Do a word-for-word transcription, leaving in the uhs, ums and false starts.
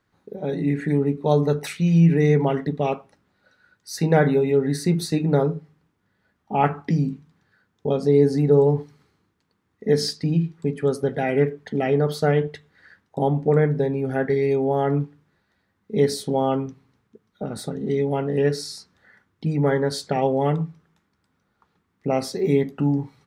Uh, if you recall the three-ray multipath scenario, your received signal R T was A zero S T, which was the direct line of sight component. Then you had A one S one, uh, sorry, A one S T minus tau one plus A two